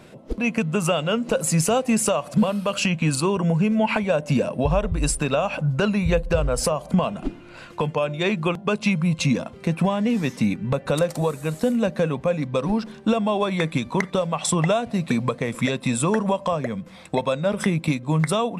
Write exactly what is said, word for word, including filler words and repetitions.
شركة دزانن تأسیساتی ساختمان بخشێکی زۆر مهم و حیاتیە و هەر بە ئیستیلاح دڵی یەکدانە ساختمانە. کۆمپانیای گولبەچی بیچیە کە توانێوێتی بە کەلک وەرگرتن لە کەلوپەلی بەروژ لە ماوەیەکی کورتە مەحسوولاتێکی بە کەیفیەتی زۆر وەقایم و بە نرخێکی گونجاو